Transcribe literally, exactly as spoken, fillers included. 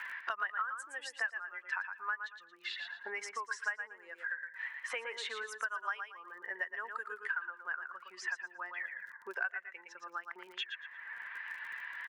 But my aunts and their stepmother talked much of Alicia, and they spoke slightingly of her, saying that she was but a light woman and that no good would come of my Uncle Hugh's having wed her, with other things of a like nature.